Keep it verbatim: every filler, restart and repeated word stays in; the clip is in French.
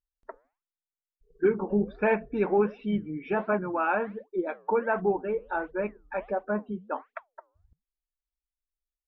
Le groupe s'inspire aussi du Japanoise et a collaboré avec Akapatitan.